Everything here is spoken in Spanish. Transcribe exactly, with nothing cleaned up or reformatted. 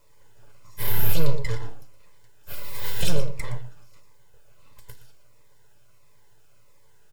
cinco, cinco,